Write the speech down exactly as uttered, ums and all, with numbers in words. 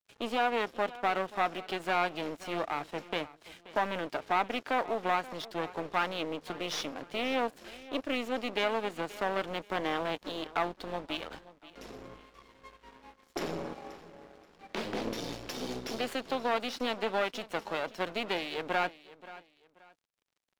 izjavio je portparol fabrike za agenciju A F P. Pomenuta fabrika u vlasništvu je kompanije Mitsubishi Materials i proizvodi delove za solarne panele i automobile. Desetogodišnja devojčica koja tvrdi da ju je brat